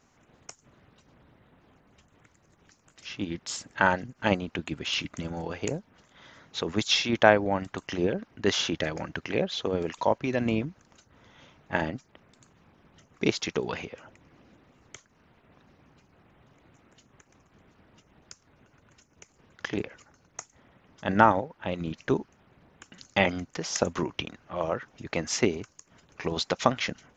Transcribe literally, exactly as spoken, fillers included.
sheets, and I need to give a sheet name over here. So which sheet I want to clear? This sheet I want to clear. So I will copy the name and paste it over here. Clear. And now I need to end this subroutine, or you can say close the function.